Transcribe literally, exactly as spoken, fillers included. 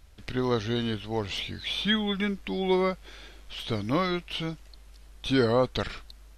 приложение творческих сил Лентулова становится театр.